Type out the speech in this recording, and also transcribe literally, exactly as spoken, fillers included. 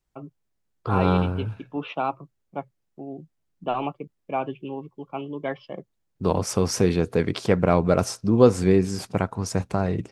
Aí ele teve Ah, que puxar pra, pra, tipo, dar uma quebrada de novo e colocar no lugar certo. nossa, ou seja, teve que quebrar o braço duas vezes para consertar ele.